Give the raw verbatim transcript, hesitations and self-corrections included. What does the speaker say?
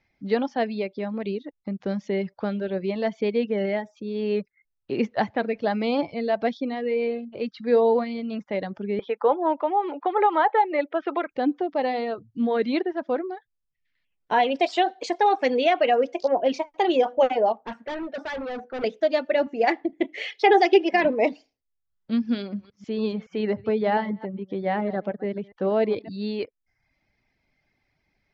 Yo no sabía que iba a morir, entonces cuando lo vi en la serie quedé así, y hasta reclamé en la página de H B O en Instagram, porque dije, ¿cómo, cómo, cómo lo matan? Él pasó por tanto para morir de esa forma. Ay, viste, yo, yo estaba ofendida, pero viste como él ya está el videojuego, hace tantos años, con la historia propia, ya no sé a qué quejarme. Ujú, sí, sí, después ya entendí que ya era parte de la historia y